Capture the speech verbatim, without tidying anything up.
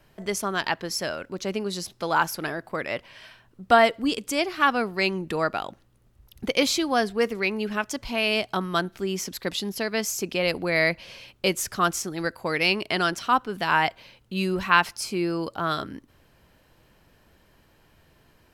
this on that episode, which I think was just the last one I recorded, but we did have a Ring doorbell. The issue was with Ring, you have to pay a monthly subscription service to get it where it's constantly recording. And on top of that, you have to, um,